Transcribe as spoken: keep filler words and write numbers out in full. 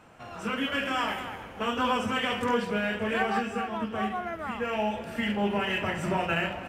Zrobimy tak, mam do was mega prośbę, ponieważ jest ze mną tutaj wideo filmowanie tak zwane.